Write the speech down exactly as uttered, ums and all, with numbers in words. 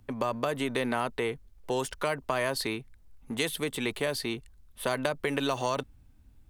ਬਾਬਾ ਜੀ ਦੇ ਨਾਂ 'ਤੇ ਪੋਸਟਕਾਰਡ ਪਾਇਆ ਸੀ ਜਿਸ ਵਿੱਚ ਲਿਖਿਆ ਸੀ, ਸਾਡਾ ਪਿੰਡ ਲਾਹੌਰ